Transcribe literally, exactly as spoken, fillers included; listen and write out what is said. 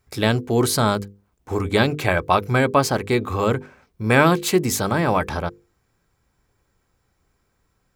इतल्यान पोरसांत भुरग्यांक खेळपाक मेळपासारकें घर मेळत शें दिसना ह्या वाठारांत.